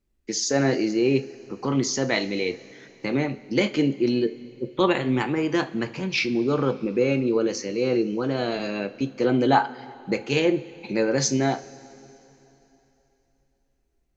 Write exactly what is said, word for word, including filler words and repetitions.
في السنه إذا ايه في القرن السابع الميلادي. تمام. لكن ال- الطابع المعماري ده ما كانش مجرد مباني ولا سلالم ولا في الكلام ده، لا، ده كان احنا درسنا